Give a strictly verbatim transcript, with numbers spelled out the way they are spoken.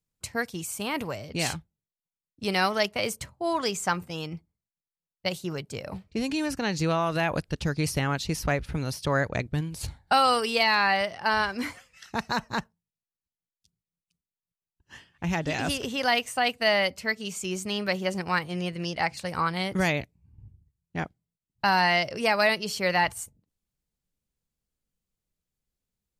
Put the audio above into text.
turkey sandwich. Yeah. You know, like that is totally something that he would do. Do you think he was going to do all of that with the turkey sandwich he swiped from the store at Wegmans? Oh, yeah. Um, I had to ask. He, he likes like the turkey seasoning, but he doesn't want any of the meat actually on it. Right. Yep. Uh, yeah, why don't you share that?